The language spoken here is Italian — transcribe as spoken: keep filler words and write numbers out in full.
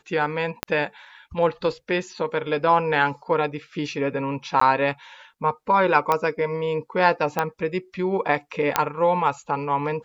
effettivamente molto spesso per le donne è ancora difficile denunciare. Ma poi la cosa che mi inquieta sempre di più è che a Roma stanno aumentando